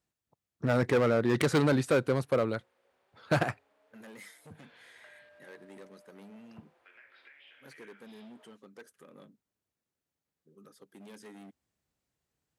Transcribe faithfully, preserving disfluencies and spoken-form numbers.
Nada de qué hablar. Y hay que hacer una lista de temas para hablar. Ándale. A ver, digamos, también es que depende mucho del contexto, ¿no? Las opiniones se dividen.